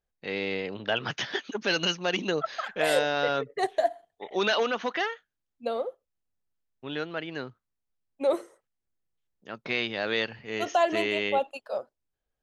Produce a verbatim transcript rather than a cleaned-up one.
Eh, un dálmata, no, pero no es marino. Ah, ¿una, una foca? ¿No? Un león marino. No. Ok, a ver, Totalmente este. acuático.